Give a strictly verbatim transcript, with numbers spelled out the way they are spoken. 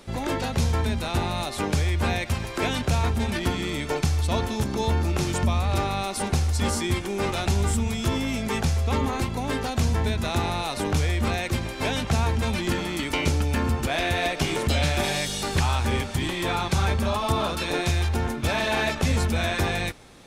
Conta do pedaço, Playback, canta comigo. Solta o corpo no espaço, se segura no swing. Toma conta do pedaço, Playback, canta comigo. Black is black, arrepia, my brother. Black is black.